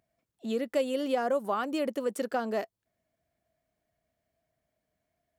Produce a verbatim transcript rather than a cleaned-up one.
இருக்கையில் யாரோ வாந்தி எடுத்து வச்சிருக்காங்க.